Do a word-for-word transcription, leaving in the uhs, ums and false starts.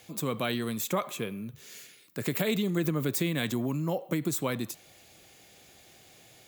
to obey your instruction, the circadian rhythm of a teenager will not be persuaded to